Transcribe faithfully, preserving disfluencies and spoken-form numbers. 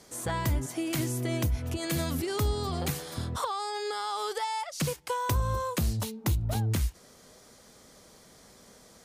Sides, he's thinking of you. Oh no, there she goes.